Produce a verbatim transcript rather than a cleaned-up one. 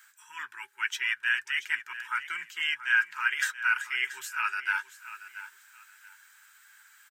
هولبروک و چې د ډیکن په پوهنتون کې د تاریخ برخې استاده ده.